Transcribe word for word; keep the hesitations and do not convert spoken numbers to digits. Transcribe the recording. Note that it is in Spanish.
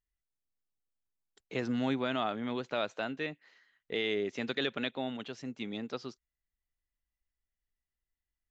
Es muy bueno, a mí me gusta bastante. Eh, siento que le pone como mucho sentimiento a sus